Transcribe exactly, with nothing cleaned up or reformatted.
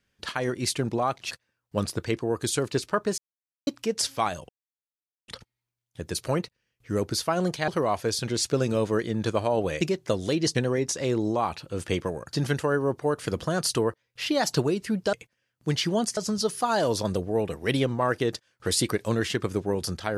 entire Eastern Bloc. Once the paperwork has served its purpose, it gets filed. At this point, Europe is filing at her office and are spilling over into the hallway. To get the latest generates a lot of paperwork. Inventory report for the plant store, she has to wade through dozens when she wants dozens of files on the world iridium market, her secret ownership of the world's entire